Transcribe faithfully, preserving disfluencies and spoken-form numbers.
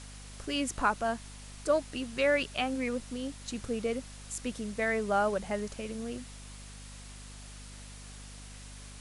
"Please, Papa, don't be very angry with me," she pleaded, speaking very low and hesitatingly.